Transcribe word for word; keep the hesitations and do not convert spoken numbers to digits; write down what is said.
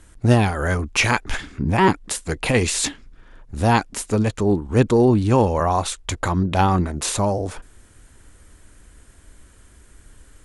There, old chap, that's the case. That's the little riddle you're asked to come down and solve.